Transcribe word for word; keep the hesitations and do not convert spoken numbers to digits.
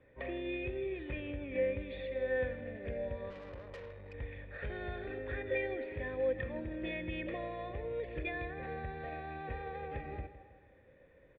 童年的梦想。